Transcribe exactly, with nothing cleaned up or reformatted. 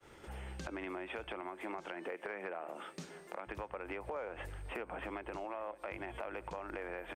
La mínima dieciocho, la máxima treinta y tres grados. Pronóstico para el día jueves, cielo parcialmente nublado e inestable con leves